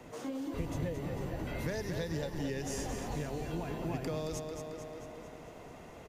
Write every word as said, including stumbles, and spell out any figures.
Very, very happy, yes. Yeah, why? why? Because